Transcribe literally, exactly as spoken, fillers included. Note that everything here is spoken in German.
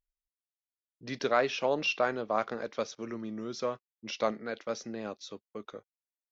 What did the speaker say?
Die drei Schornsteine waren etwas voluminöser und standen etwas näher zur Brücke.